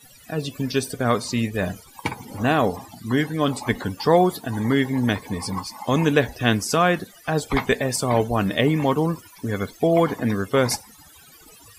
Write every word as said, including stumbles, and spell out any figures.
as you can just about see there. Now, moving on to the controls and the moving mechanisms. On the left hand side, as with the S R one A model, we have a forward and reverse